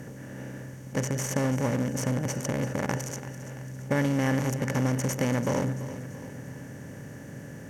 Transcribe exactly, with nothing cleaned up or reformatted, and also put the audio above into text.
This is so important and so necessary for us. Burning Man has become unsustainable.